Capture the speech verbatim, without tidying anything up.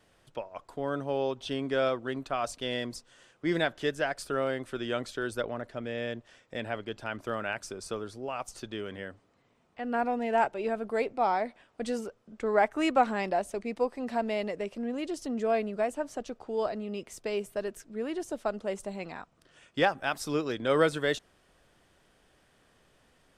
ball, cornhole, Jenga, ring toss games. We even have kids axe throwing for the youngsters that want to come in and have a good time throwing axes. So there's lots to do in here. And not only that, but you have a great bar, which is directly behind us, so people can come in. They can really just enjoy, and you guys have such a cool and unique space that it's really just a fun place to hang out. Yeah, absolutely. No reservation.